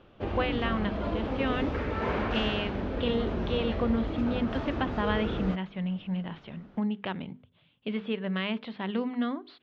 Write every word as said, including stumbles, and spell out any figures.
escuela, una asociación, eh, que, el, que el conocimiento se pasaba de generación en generación únicamente. Es decir, de maestros a alumnos,